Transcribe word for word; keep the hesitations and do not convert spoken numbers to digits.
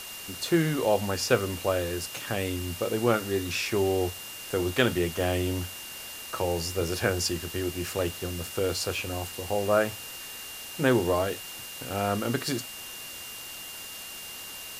Two of my seven players came, but they weren't really sure if there was going to be a game, because there's a tendency for people to be flaky on the first session after the holiday. And they were right. Um, and because it's